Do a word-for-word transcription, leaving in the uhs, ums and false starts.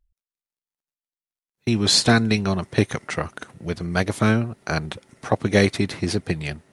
He was standing on a pickup truck with a megaphone and propagated his opinion.